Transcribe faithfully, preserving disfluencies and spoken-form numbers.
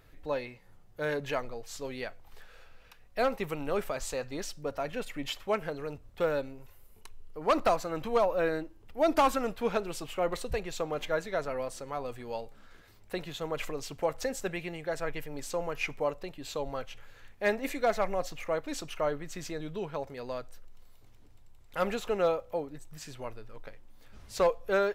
play uh, jungle, so yeah. I don't even know if I said this, but I just reached one hundred, um, one thousand two hundred subscribers, so thank you so much, guys. You guys are awesome. I love you all. Thank you so much for the support. Since the beginning, you guys are giving me so much support. Thank you so much. And if you guys are not subscribed, please subscribe. It's easy and you do help me a lot. I'm just gonna... Oh, it's, this is worded. Okay. So, uh,